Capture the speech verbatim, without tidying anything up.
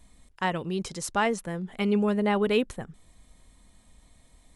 I don't mean to despise them any more than I would ape them.